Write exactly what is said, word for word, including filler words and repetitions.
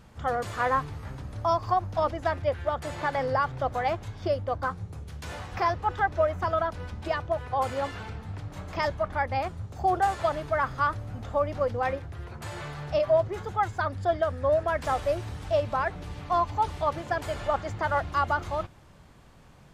ঘৰৰ ভাড়া অসম অভিযান্ত্ৰিক প্ৰতিষ্ঠানে লাভ নকৰে সেই টকা খেলপথাৰ পৰিচালনাত ব্যাপক অনিয়ম খেলপথাৰ নে সোণৰ কণীৰ পৰা হাঁহ ধৰিবই নোৱাৰি এই অভিযোগৰ চাঞ্চল্য নৌমাৰ যাওঁতেই এইবাৰ অসম অভিযান্ত্ৰিক প্ৰতিষ্ঠানৰ আবাসত